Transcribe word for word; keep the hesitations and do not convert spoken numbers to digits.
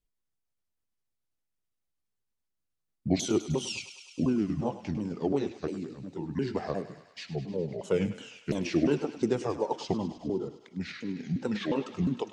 بُص بُص قُل للنقد من الأول الحقيقة، ما تقولوش بحاجة مش مضمونة فاهم؟ يعني شغلتك تدافع بأقصى ما بجهودك، مش أنت مش شغلتك إن أنت